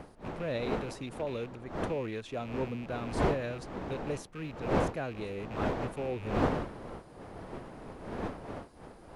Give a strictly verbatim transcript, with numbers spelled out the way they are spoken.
prayed as he followed the victorious young woman downstairs that l'esprit de l'escalier might befall him.